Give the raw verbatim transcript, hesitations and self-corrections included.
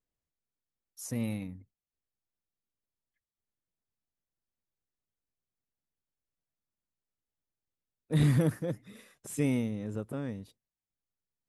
Sim. Sim, exatamente.